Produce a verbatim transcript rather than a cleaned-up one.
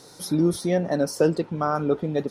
Lucian and a Celtic man looking at a